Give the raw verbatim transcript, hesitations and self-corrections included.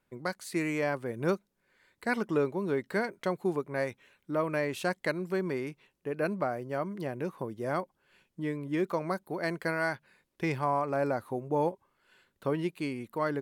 miền Bắc Syria về nước. Các lực lượng của người Kurd trong khu vực này lâu nay sát cánh với Mỹ để đánh bại nhóm nhà nước Hồi giáo. Nhưng dưới con mắt của Ankara thì họ lại là khủng bố. Thổ Nhĩ Kỳ coi lực